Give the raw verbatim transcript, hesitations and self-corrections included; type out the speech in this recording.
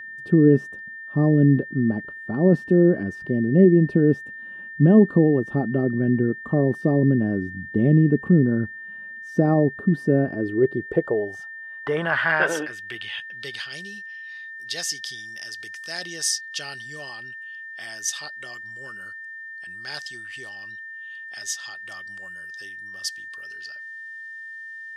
tourist, Holland McAllister as Scandinavian tourist, Mel Cole as hot dog vendor, Carl Solomon as Danny the crooner, Sal Cusa as Ricky Pickles, Dana Haas as Big Big Heine, Jesse Keene as Big Thaddeus, John Huon as Hot Dog Mourner, and Matthew Huon as Hot Dog Mourner. They must be brothers.